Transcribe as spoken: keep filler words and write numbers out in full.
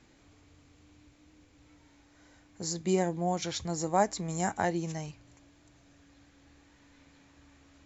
сбер можешь называть меня ариной